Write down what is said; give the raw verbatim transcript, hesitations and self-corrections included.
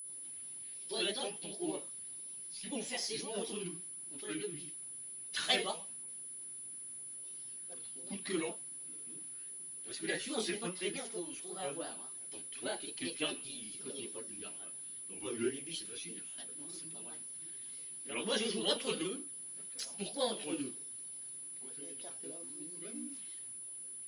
Toi, maintenant, ton roi, c'est bon faire ses joies entre nous, entre les deux villes. Très bas. Coup de queue lent. Parce que là-dessus, on ne sait pas très bien ce qu'on va avoir. Hein. Donc, tu vois, quelqu'un qui ne connaît pas le billard. Donc, moi, le Libye, c'est facile. Ah, non, c'est pas vrai. Alors, moi, je joue entre deux. Pourquoi entre deux?